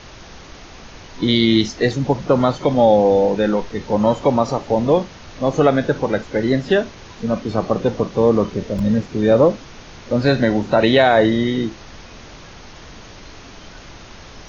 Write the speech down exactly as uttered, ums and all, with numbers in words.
y es un poquito más como de lo que conozco más a fondo, no solamente por la experiencia, sino pues aparte por todo lo que también he estudiado. Entonces me gustaría ahí